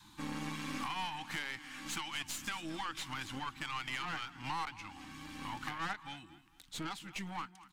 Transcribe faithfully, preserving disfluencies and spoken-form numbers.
Oh, okay. So it still works, but it's working on the other right. module. Okay, all right. Cool. So that's what you want.